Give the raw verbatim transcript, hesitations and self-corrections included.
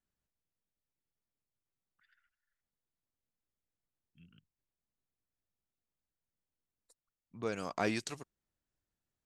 Bueno, hay otro